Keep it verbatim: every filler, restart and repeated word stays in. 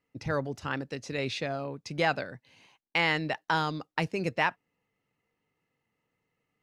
terrible time at the Today Show together. And um, I think at that